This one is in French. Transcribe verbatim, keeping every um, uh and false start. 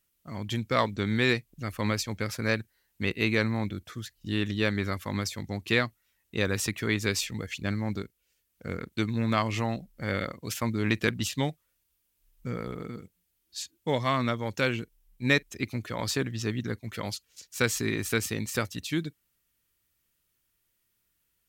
Alors, d'une part, de mes informations personnelles, mais également de tout ce qui est lié à mes informations bancaires et à la sécurisation bah, finalement de, euh, de mon argent euh, au sein de l'établissement, euh, aura un avantage net et concurrentiel vis-à-vis de la concurrence. Ça, c'est, ça, c'est une certitude.